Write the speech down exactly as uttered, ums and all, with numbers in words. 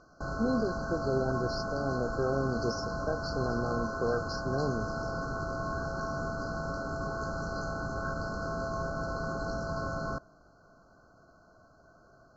Neither could they understand the growing disaffection among Thorpe's men.